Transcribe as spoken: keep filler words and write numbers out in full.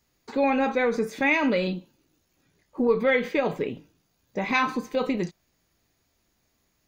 Growing up, there was this family who were very filthy. The house was filthy. The